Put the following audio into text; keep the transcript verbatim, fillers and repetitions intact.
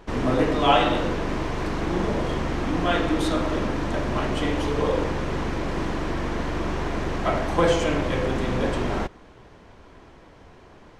a little island. Who knows? You might do something that might change the world. But question everything that you have.